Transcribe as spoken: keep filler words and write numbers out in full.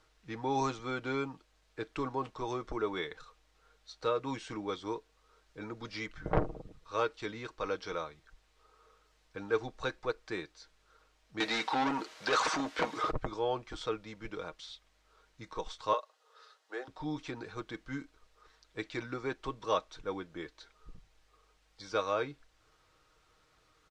Les moreuses veuden est tout le monde correux pour la voir. Stado sur l'oiseau, elle ne bougeait plus, rade qu'à lire par la jalaï. Elle n'avoue presque pas de tête, mais des cônes d'air fou plus, plus grandes que ça le début de Haps. Il corstra, mais un coup qu'elle n'était plus, et qu'elle levait toute droite la ouette bête. Des arailles,